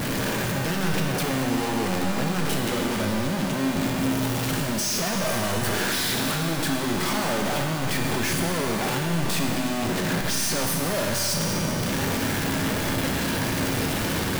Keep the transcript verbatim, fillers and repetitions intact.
selfless.